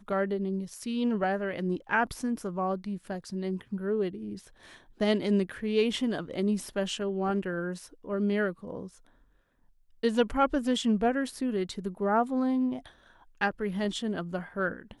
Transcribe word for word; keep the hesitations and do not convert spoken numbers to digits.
gardening is seen rather in the absence of all defects and incongruities than in the creation of any special wonders or miracles. Is a proposition better suited to the groveling apprehension of the herd.